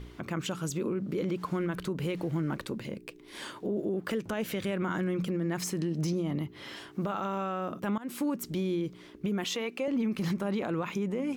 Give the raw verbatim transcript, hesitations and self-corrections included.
كم شخص بيقول بيقول لك هون مكتوب هيك وهون مكتوب هيك، وكل طائفة غير مع أنه يمكن من نفس الديانة. بقى تما نفوت بمشاكل يمكن الطريقة الوحيدة